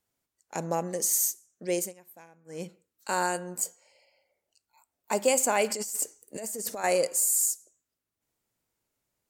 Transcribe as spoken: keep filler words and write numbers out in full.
a mum that's raising a family. And I guess I just, this is why it's